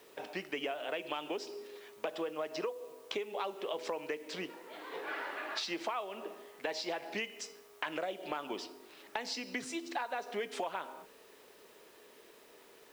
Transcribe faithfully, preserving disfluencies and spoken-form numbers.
pick the ripe mangoes, but when Wanjiru came out of, from the tree, she found that she had picked unripe mangoes. And she beseeched others to wait for her.